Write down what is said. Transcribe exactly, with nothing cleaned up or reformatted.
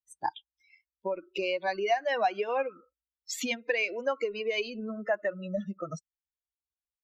estar. Porque en realidad Nueva York, siempre, uno que vive ahí nunca termina de conocer.